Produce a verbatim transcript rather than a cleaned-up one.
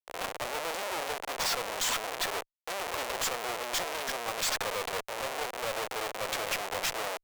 doksan dördüncü yıl jurnalistik adada